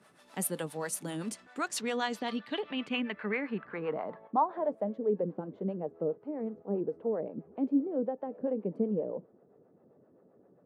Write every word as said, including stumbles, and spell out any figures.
As the divorce loomed, Brooks realized that he couldn't maintain the career he'd created. Mal had essentially been functioning as both parents while he was touring, and he knew that that couldn't continue.